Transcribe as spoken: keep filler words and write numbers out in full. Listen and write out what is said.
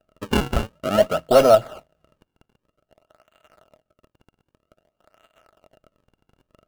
¿No te acuerdas?